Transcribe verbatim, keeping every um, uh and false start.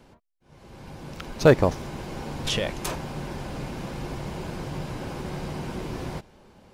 Take off. Check.